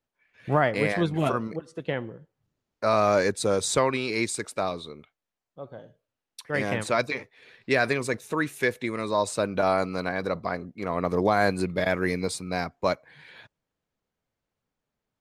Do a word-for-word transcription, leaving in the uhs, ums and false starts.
Right. And which was what? From, What's the camera? Uh, it's a Sony A six thousand. Okay. Great and camera. So I think, yeah, I think it was like three fifty when it was all said and done. Then I ended up buying, you know, another lens and battery and this and that. But